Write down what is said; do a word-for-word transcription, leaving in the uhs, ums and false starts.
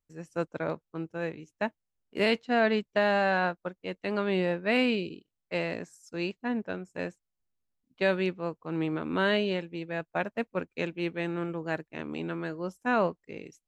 ese es otro punto de vista. Y de hecho ahorita, porque tengo mi bebé y es su hija, entonces yo vivo con mi mamá y él vive aparte porque él vive en un lugar que a mí no me gusta o que